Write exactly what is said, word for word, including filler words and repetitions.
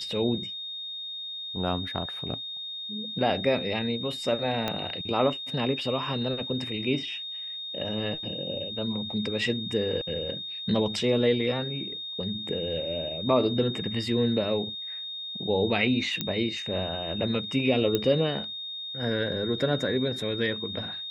سعودي. لا مش عارفه، لا. لا جا يعني بص انا اللي عرفني عليه بصراحه ان انا كنت في الجيش. آه لما كنت بشد آه نبطشيه ليلي يعني كنت آه بقعد قدام التلفزيون بقى و- وبعيش بعيش فلما بتيجي على روتانا. آه روتانا تقريبا سعوديه كلها.